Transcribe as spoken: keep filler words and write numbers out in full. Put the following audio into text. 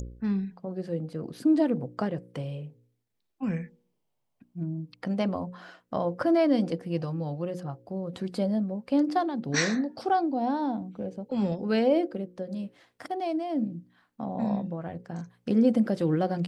음. 거기서 이제 승자를 못 가렸대. 헐. 음, 근데 뭐, 어, 큰애는 이제 그게 너무 억울해서 왔고, 둘째는 뭐, 괜찮아. 너무 쿨한 거야. 그래서, 어머. 왜? 그랬더니, 큰애는, 어, 음. 뭐랄까, 일, 이 등까지 올라간